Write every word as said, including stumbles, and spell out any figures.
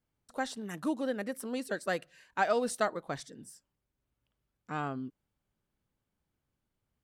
question and I Googled it and I did some research. Like I always start with questions. Um,